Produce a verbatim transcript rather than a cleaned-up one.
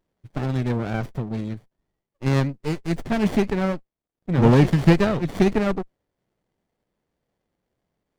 finally they were asked to leave. And it, it's kind of shaken out, you know, the way it should shake out. It's shaken out the